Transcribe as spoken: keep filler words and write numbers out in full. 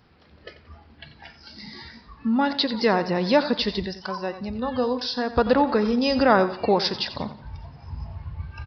Мальчик дядя, я хочу тебе сказать, немного лучшая подруга, я не играю в кошечку.